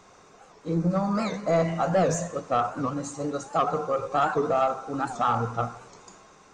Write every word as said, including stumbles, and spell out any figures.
Il nome è adespota, non essendo stato portato da alcuna santa.